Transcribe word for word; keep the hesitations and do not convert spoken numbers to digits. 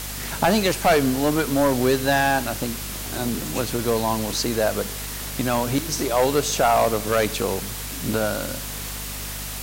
I think there's probably a little bit more with that. I think um, as we go along, we'll see that. But, you know, he's the oldest child of Rachel. The